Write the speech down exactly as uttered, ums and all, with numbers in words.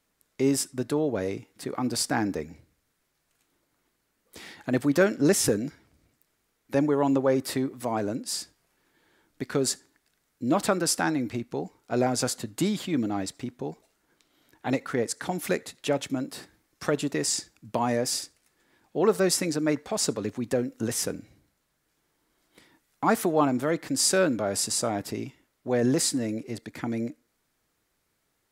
is the doorway to understanding. And if we don't listen, then we're on the way to violence, because not understanding people allows us to dehumanize people, and it creates conflict, judgment, prejudice, bias. All of those things are made possible if we don't listen. I, for one, am very concerned by a society where listening is becoming